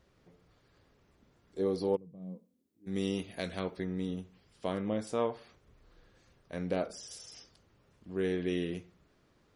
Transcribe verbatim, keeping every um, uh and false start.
it was all about me and helping me find myself. And that's really